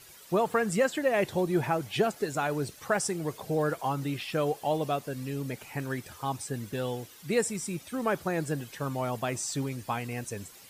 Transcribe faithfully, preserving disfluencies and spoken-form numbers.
Well, friends, yesterday I told you how just as I was pressing record on the show all about the new McHenry Thompson bill, the S E C threw my plans into turmoil by suing Binance and